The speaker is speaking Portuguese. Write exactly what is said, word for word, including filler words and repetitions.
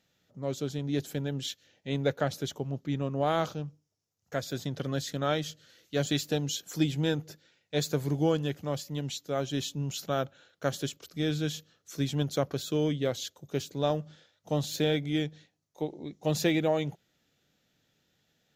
Nós hoje em dia defendemos ainda castas como o Pinot Noir, castas internacionais, e às vezes temos, felizmente, esta vergonha que nós tínhamos de, às vezes, de mostrar castas portuguesas. Felizmente já passou, e acho que o Castelão consegue, consegue ir ao encontro